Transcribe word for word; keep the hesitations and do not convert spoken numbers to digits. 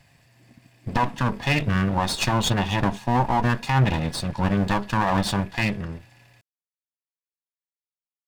Doctor Peyton was chosen ahead of four other candidates, including Doctor Alison Peyton.